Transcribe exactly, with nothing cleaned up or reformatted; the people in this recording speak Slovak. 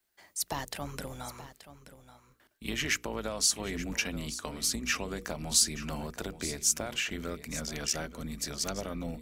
s pátrom Brunom. Ježiš povedal svojim učeníkom, Syn človeka musí mnoho trpieť, starší veľkňazi a zákonníci ho zavrhnú,